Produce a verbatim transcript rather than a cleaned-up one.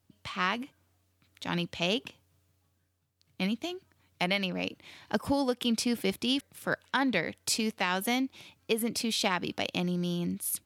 Pag? Johnny Peg? Anything? At any rate, a cool-looking two fifty for under two thousand dollars isn't too shabby by any means.